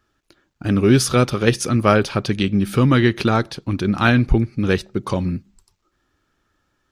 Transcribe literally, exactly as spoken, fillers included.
Ein Rösrather Rechtsanwalt hatte gegen die Firma geklagt und in allen Punkten Recht bekommen.